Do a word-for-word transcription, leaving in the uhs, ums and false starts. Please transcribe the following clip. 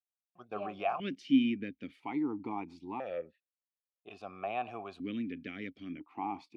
with the reality that the fire of God's love is a man who was willing to die upon the cross to